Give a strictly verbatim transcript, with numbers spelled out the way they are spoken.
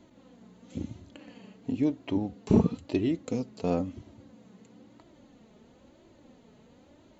ютуб три кота